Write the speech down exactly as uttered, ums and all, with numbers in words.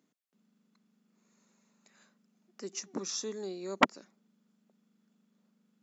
ты чепушильный епта